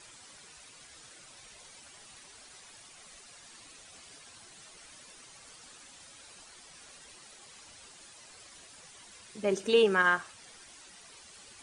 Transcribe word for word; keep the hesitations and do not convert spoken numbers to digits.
Del clima.